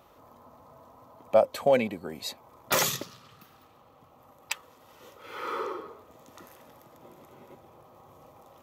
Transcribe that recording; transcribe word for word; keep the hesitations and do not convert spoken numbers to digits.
about twenty degrees.